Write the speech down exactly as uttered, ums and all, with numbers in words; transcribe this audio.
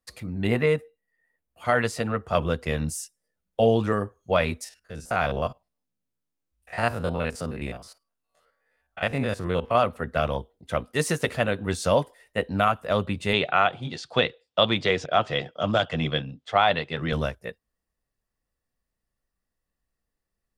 committed, partisan Republicans, older, white, because it's Iowa, half of them wanted somebody else. I think that's a real problem for Donald Trump. This is the kind of result that knocked L B J out. He just quit. L B J said, okay, I'm not going to even try to get reelected.